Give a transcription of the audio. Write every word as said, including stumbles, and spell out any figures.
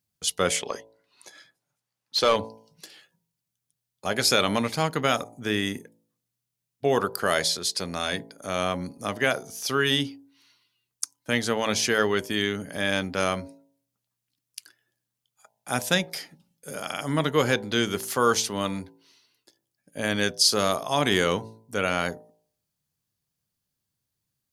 especially. So, like I said, I'm going to talk about the border crisis tonight. Um, I've got three things I want to share with you, and um, I think uh, I'm going to go ahead and do the first one, and it's uh, audio that I